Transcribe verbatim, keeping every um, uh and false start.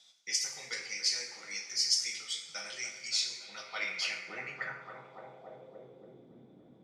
Esta convergencia de corrientes y estilos dan al edificio una apariencia única.